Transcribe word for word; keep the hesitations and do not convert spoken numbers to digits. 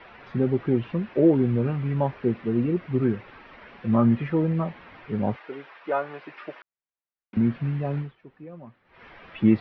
Size bakıyorsun, o oyunların remastered'ları gelip duruyor. Bunlar müthiş oyunlar. Remastered gelmesi çok iyi. Remake'nin gelmesi çok iyi ama P S